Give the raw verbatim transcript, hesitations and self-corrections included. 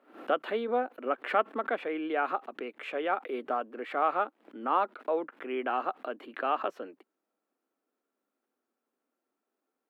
तथैव रक्षात्मकशैल्याः अपेक्षया एतादृशाः नाक् औट् क्रीडाः अधिकाः सन्ति।